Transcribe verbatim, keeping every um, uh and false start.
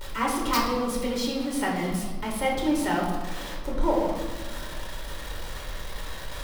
As the captain was finishing his sentence, I said to myself, "The Pole."